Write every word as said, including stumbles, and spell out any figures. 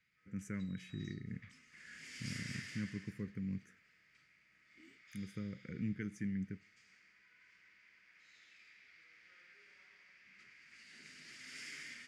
în seamă și uh, mi-a plăcut foarte mult. Asta încă îl țin minte.